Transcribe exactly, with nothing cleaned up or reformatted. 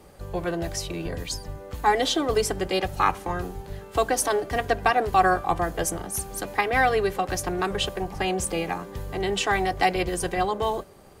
over the next few years. Our initial release of the data platform focused on kind of the bread and butter of our business. So primarily we focused on membership and claims data and ensuring that that data is available